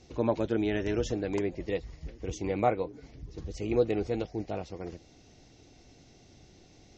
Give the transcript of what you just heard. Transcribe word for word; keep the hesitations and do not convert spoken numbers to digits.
coma cuatro millones de euros en dos mil veintitrés. Pero sin embargo, seguimos denunciando junto a las organizaciones.